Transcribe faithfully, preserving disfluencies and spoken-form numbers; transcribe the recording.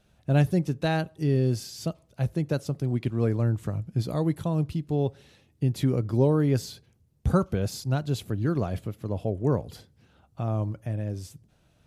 And I think that that is, I think that's something we could really learn from, is are we calling people into a glorious purpose, not just for your life, but for the whole world? Um, and as